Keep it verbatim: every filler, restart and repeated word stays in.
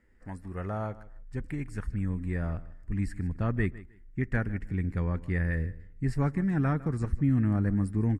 मजदूर हलाक जबकि एक जख्मी हो गया। पुलिस के मुताबिक ये टारगेट किलिंग का वाकया है। इस वाकये में हलाक और जख्मी होने वाले मजदूरों